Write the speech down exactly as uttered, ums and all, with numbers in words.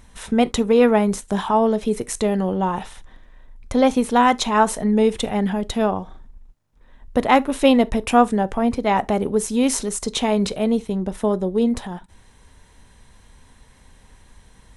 meant to rearrange the whole of his external life, to let his large house and move to an hotel. But Agrafena Petrovna pointed out that it was useless to change anything before the winter.